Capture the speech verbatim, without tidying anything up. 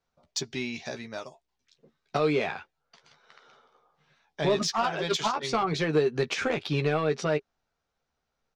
to be heavy metal. Oh yeah. And well, it's the, pop, kind of the pop songs are the, the trick, you know, it's like,